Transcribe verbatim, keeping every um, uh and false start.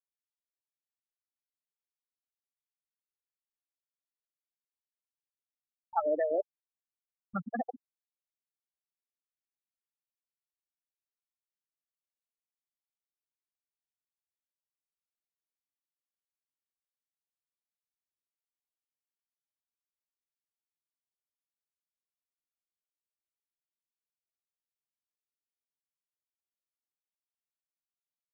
A ver, a ver.